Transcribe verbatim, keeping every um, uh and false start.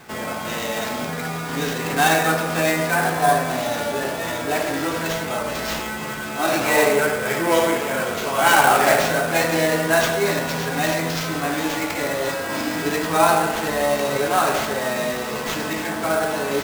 Kinaaya ko ito in Canada, Black and Blue Festival. Okay, I grew up in Canada. So ah, okay, so I played uh, last year. It's amazing to see my music uh, with a crowd that, uh, you know, it's, uh, it's a different crowd that